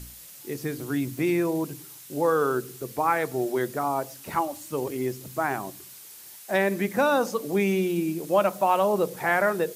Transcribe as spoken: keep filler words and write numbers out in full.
It's his revealed word, the Bible, where God's counsel is found. And because we want to follow the pattern that